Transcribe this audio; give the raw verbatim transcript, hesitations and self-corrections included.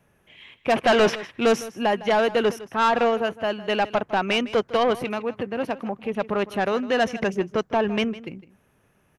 que hasta los, los, las llaves de los carros, hasta el del apartamento, todo, ¿sí me hago entender? O sea, como que se aprovecharon de la situación totalmente.